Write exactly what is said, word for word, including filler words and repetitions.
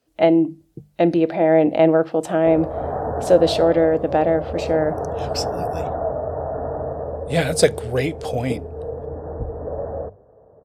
and and be a parent and work full time. So the shorter, the better, for sure. Absolutely. Yeah, that's a great point.